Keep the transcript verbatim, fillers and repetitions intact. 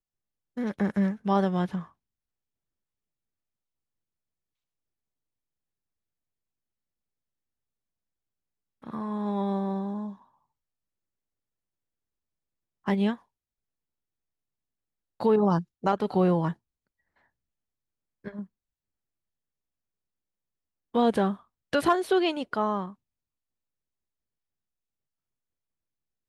응, 응, 응. 맞아, 맞아. 어, 아니요. 고요한. 나도 고요한. 응. 맞아. 또 산속이니까.